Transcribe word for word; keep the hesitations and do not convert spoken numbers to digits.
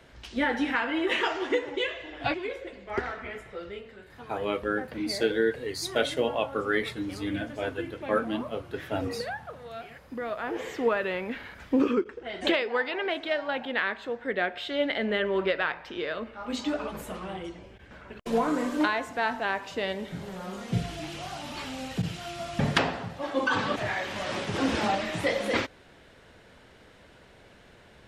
Yeah, do you have any of that with you? Or can we just borrow our parents' clothing? Cause it's However, like considered a special yeah, operations unit by the Department of Defense. No. Bro, I'm sweating. Look. Okay, we're gonna make it like an actual production and then we'll get back to you. We should do it outside. Like warm, isn't it? Ice bath action. Oh, sit, sit.